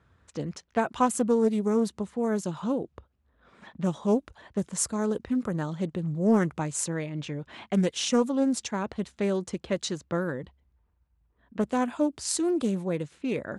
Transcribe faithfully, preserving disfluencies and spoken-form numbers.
That possibility rose before as a hope. The hope that the Scarlet Pimpernel had been warned by Sir Andrew, and that Chauvelin's trap had failed to catch his bird. But that hope soon gave way to fear.